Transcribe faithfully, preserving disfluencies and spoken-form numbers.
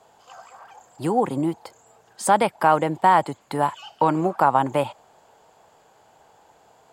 Juuri nyt, sadekauden päätyttyä, on mukavan veh.